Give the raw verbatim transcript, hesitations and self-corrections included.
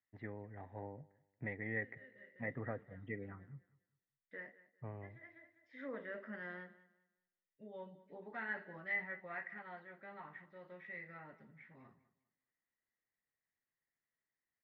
研究，然后每个月给卖多少钱这个样子。对，但是嗯但是其实我觉得可能我我不管在国内还是国外看到，就是跟老师做都是一个怎么说，